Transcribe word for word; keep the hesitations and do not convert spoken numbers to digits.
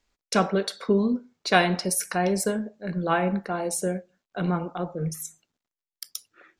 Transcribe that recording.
Doublet Pool, Giantess Geyser and Lion Geyser, among others.